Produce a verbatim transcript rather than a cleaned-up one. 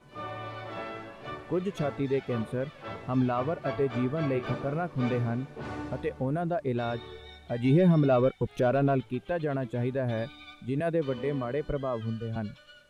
ਕੁਝ ਛਾਤੀ ਦੇ ਕੈਂਸਰ ਹਮਲਾਵਰ ਅਤੇ ਜੀਵਨ ਲਈ ਖਤਰਨਾਕ ਹੁੰਦੇ ਹਨ ਅਤੇ ਉਹਨਾਂ ਦਾ ਇਲਾਜ ਅਜਿਹੇ ਹਮਲਾਵਰ ਉਪਚਾਰਾਂ ਨਾਲ ਕੀਤਾ ਜਾਣਾ ਚਾਹੀਦਾ ਹੈ ਜਿਨ੍ਹਾਂ ਦੇ ਵੱਡੇ ਮਾੜੇ ਪ੍ਰਭਾਵ ਹੁੰਦੇ ਹਨ।